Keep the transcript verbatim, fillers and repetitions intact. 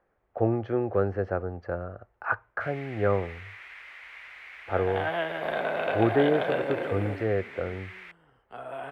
공중 권세 잡은 자, 악한 영, 바로 고대에서부터 존재했던